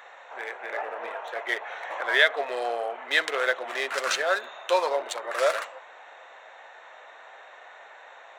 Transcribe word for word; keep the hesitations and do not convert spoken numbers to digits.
de, de la economía. O sea que en realidad como miembros de la comunidad internacional todos vamos a perder.